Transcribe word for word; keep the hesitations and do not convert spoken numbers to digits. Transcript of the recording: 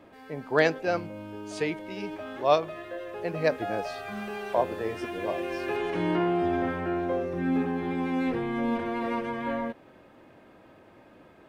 and grant them safety, love, and happiness all the days of their lives.